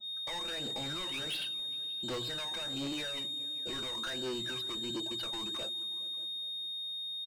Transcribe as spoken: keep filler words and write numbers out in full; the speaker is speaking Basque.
Horren ondorioz, dozenaka milioi euro galdu dituzte diru kutxa publikoak.